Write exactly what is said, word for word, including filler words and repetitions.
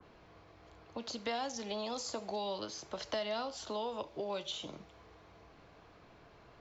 У тебя заленился голос, повторял слово очень